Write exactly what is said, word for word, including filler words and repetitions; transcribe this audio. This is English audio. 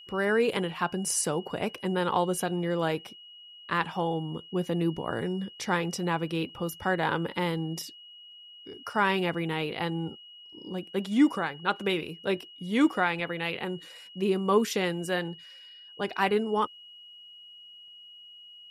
temporary and it happens so quick. And then all of a sudden you're like at home with a newborn trying to navigate postpartum and crying every night, and like like you crying, not the baby, like you crying every night, and the emotions, and like I didn't want